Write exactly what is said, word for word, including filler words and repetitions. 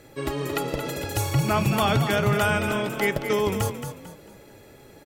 ನಮ್ಮ ಕರುಳನ್ನು ಕಿತ್ತು